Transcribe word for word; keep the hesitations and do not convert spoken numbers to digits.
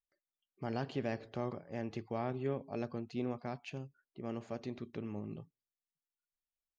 Ma Lucky Vector è antiquario alla continua caccia di manufatti in tutto il mondo.